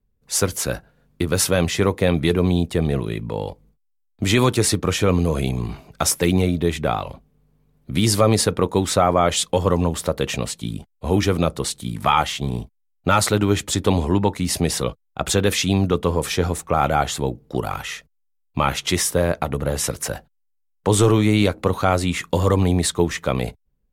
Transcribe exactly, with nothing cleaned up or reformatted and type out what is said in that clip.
Srdce, i ve svém širokém vědomí tě miluji, Bo. V životě si prošel mnohým a stejně jdeš dál. Výzvami se prokousáváš s ohromnou statečností, houževnatostí, vášní. Následuješ přitom hluboký smysl a především do toho všeho vkládáš svou kuráž. Máš čisté a dobré srdce. Pozoruji, jak procházíš ohromnými zkouškami